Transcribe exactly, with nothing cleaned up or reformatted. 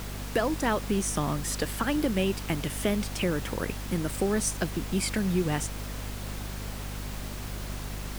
Belt out these songs to find a mate and defend territory in the forests of the eastern U S